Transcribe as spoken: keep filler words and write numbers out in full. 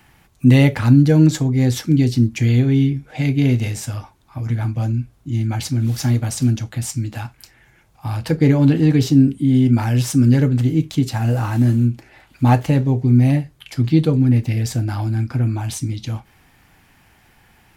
내 감정 속에 숨겨진 죄의 회개에 대해서 우리가 한번 이 말씀을 묵상해 봤으면 좋겠습니다. 어, 특별히 오늘 읽으신 이 말씀은 여러분들이 익히 잘 아는 마태복음의 주기도문에 대해서 나오는 그런 말씀이죠.